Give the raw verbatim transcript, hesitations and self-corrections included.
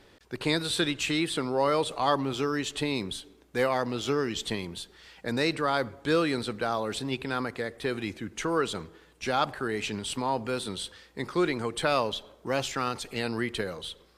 The Kansas City Chiefs and Royals are Missouri's teams. They are Missouri's teams, and they drive billions of dollars in economic activity through tourism, job creation, and small business, including hotels, restaurants, and retails.